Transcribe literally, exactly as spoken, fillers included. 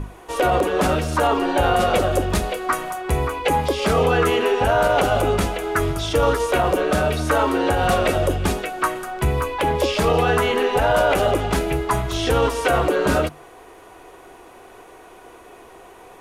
Some love, some love. Show a little love. Show some love, some love. Show a little love. Show some love.